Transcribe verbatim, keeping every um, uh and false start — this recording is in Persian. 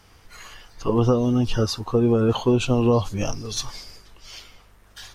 تا بتوانند کسب و کاری برای خودشان راه بیاندازند.